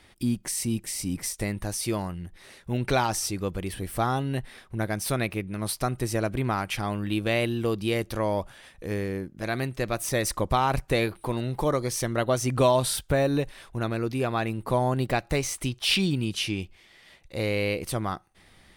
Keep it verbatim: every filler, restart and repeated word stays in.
X X X-Tentacion, un classico per i suoi fan, una canzone che nonostante sia la prima c'ha un livello dietro eh, veramente pazzesco, parte con un coro che sembra quasi gospel, una melodia malinconica, testi cinici, e, insomma